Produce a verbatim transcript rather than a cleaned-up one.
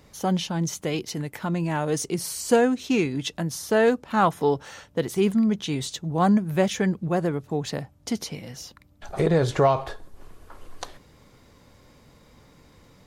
Sunshine State in the coming hours is so huge and so powerful that it's even reduced one veteran weather reporter to tears. It has dropped